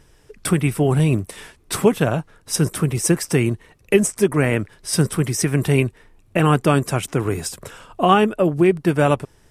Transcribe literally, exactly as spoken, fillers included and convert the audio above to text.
twenty fourteen, Twitter since twenty sixteen, Instagram since twenty seventeen, and I don't touch the rest. I'm a web developer.